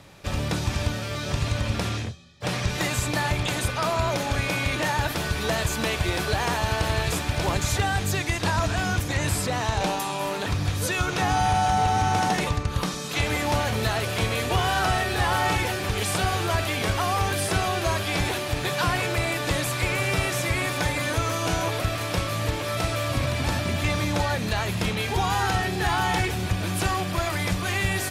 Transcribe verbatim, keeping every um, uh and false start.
This night is all we have. Let's make it last. One shot to get out of this town tonight. Give me one night, give me one night. You're so lucky, you're oh so lucky that I made this easy for you. Give me one night, give me one night. Don't worry, please